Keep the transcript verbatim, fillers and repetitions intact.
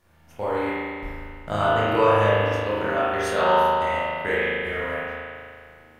for you. Uh, then go ahead and just open it up yourself and create your